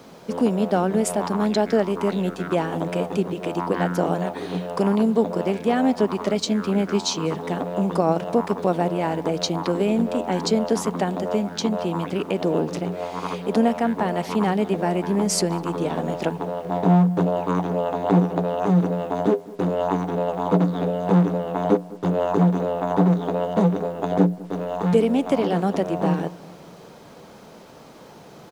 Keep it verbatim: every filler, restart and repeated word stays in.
il cui midollo è stato mangiato dalle termiti bianche, tipiche di quella zona, con un imbucco del diametro di tre centimetri circa, un corpo che può variare dai centoventi ai centosettanta centimetri ed oltre, ed una campana finale di varie dimensioni di diametro. Per emettere la nota di base